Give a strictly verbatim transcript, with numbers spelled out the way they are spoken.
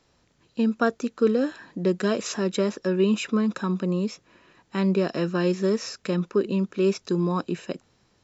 in particular the guide suggests arrangement companies and their advisers can put in place to more effect